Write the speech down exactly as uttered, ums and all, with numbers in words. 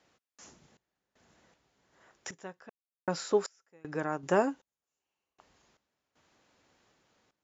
ты такая красовская города